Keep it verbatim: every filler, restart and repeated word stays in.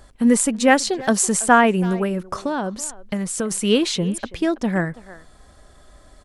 and the suggestion of society in the way of clubs and associations appealed to her.